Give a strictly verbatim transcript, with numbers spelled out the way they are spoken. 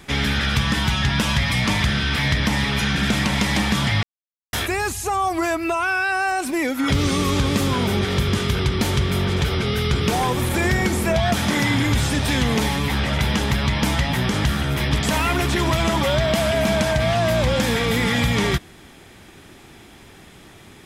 This song reminds me of you. All the things that we used to do. The time that you went away.